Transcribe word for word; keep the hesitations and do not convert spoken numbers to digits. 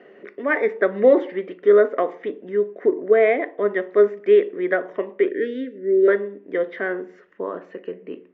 What is the most ridiculous outfit you could wear on your first date without completely ruin your chance for a second date?